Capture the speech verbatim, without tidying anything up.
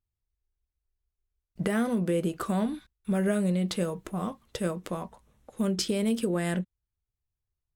Dano obedo i kom ma rangine ter opok ter opok kun tyene kiwero